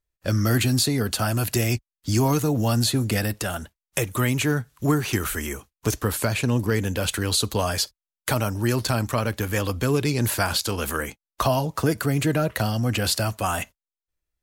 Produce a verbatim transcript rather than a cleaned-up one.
Emergency or time of day, you're the ones who get it done. At Grainger, we're here for you with professional-grade industrial supplies. Count on real-time product availability and fast delivery. Call, click Grainger dot com, or just stop by.